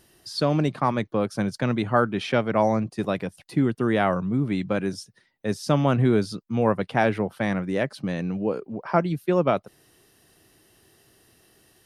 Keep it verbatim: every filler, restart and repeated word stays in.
so many comic books, and it's going to be hard to shove it all into like a two or three hour movie. But as as someone who is more of a casual fan of the X-Men, what how do you feel about them?